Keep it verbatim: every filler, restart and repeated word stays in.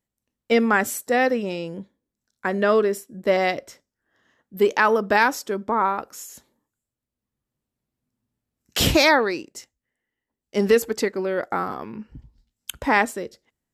in my studying, I noticed that the alabaster box carried, in this particular um, passage,